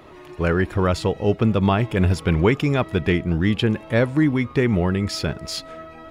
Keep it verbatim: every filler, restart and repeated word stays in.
Larry Caressel opened the mic and has been waking up the Dayton region every weekday morning since.